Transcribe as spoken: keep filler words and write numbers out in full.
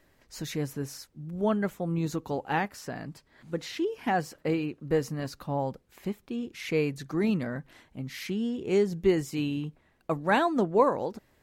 So she has this wonderful musical accent. But she has a business called Fifty Shades Greener, and she is busy around the world